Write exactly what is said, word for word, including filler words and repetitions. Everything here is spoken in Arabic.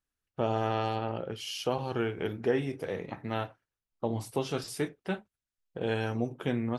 فالشهر الجاي تق- احنا خمستاشر ستة. ممكن